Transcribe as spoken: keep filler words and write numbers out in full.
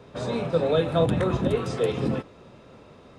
Proceed to the Lake Health First Aid Station.